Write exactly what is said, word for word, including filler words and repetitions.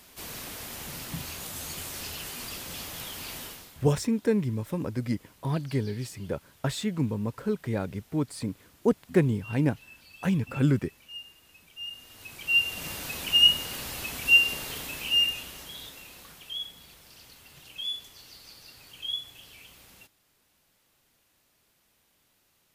ꯋꯥꯁꯤꯡꯇꯟꯒꯤ ꯃꯐꯝ ꯑꯗꯨꯒꯤ ꯑꯥꯔꯠ ꯒꯦꯜꯂꯔꯤꯁꯤꯡꯗ ꯑꯁꯤꯒꯨꯝꯕ ꯃꯈꯜ ꯀꯌꯥꯒꯤ ꯄꯣꯠꯁꯤꯡ ꯎꯠꯀꯅꯤ ꯍꯥꯏꯅ ꯑꯩꯅ ꯈꯜꯂꯨꯗꯦ꯫